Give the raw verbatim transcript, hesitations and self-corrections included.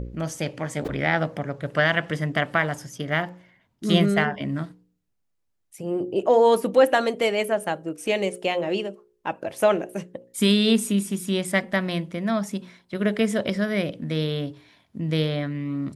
no sé, por seguridad o por lo que pueda representar para la sociedad, quién Ujú. sabe, ¿no? Sí, y- o supuestamente de esas abducciones que han habido a personas. Sí, sí, sí, sí, exactamente. No, sí, yo creo que eso, eso de, de, de, mm,